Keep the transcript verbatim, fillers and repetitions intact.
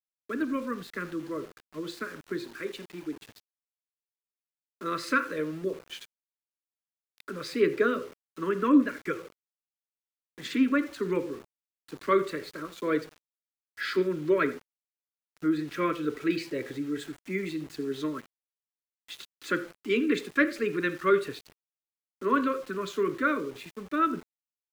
When the Rotherham scandal broke, I was sat in prison, H M P Winchester. And I sat there and watched. And I see a girl, and I know that girl. And she went to Rotherham to protest outside Sean Wright, who was in charge of the police there because he was refusing to resign. So the English Defence League were then protesting. And I looked and I saw a girl, and she's from Birmingham.